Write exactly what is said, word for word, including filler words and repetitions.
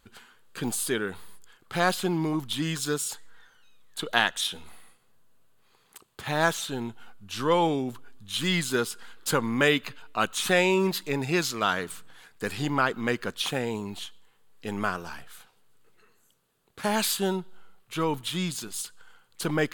consider. Passion moved Jesus to action. Passion drove Jesus to make a change in his life that he might make a change in my life. Passion drove Jesus to make